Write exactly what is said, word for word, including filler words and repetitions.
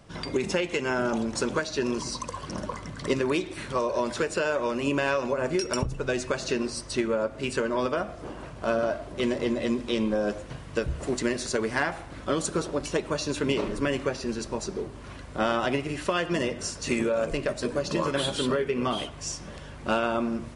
We've taken um, some questions in the week, or on Twitter, or on email, and what have you, and I want to put those questions to uh, Peter and Oliver uh, in, in, in, in the, the forty minutes or so we have. I also, of course, want to take questions from you, as many questions as possible. Uh, I'm going to give you five minutes to uh, think up some questions, and then we'll have some roving mics. Um,